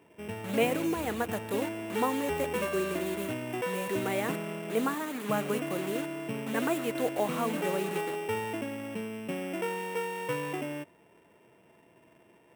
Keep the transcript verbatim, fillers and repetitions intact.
Meru maya matatu maumite irigo-ini riri. Meru maya ni marari wa ngoikoni na maigitwo o hau nja wa irigo.